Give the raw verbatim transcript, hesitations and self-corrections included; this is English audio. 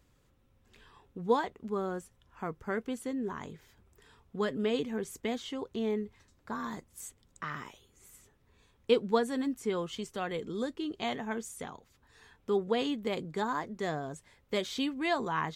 What was her purpose in life? What made her special in God's eyes? It wasn't until she started looking at herself the way that God does that she realized